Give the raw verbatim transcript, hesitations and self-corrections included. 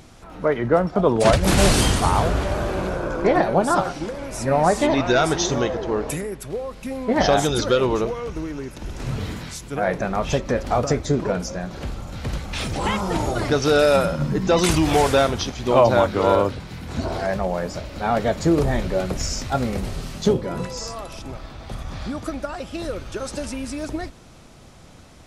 Wait, you're going for the lightning bolt bow? Yeah, why not? You don't like it? You need damage to make it work. Yeah. Shotgun is better with him. Alright then, I'll take the I'll take two guns then. Because uh, it doesn't do more damage if you don't oh have. Oh my god! Uh, Alright, no worries. Now I got two handguns. I mean, two guns. You can die here just as easy as Nick.